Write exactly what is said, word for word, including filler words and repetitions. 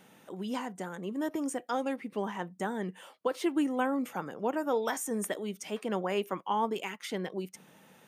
we have done, even the things that other people have done, what should we learn from it? What are the lessons that we've taken away from all the action that we've taken